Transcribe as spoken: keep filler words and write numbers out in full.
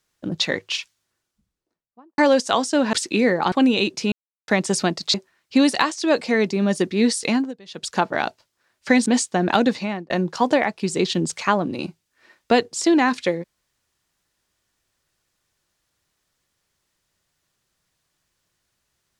in the church. Juan Carlos also had his ear. On twenty eighteen, Francis went to Chile. He was asked about Karadima's abuse and the bishop's cover-up. Francis missed them out of hand and called their accusations calumny. But soon after,